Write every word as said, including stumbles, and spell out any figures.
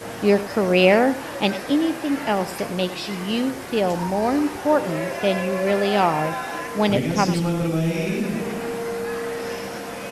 your career, and anything else that makes you feel more important than you really are when it comes to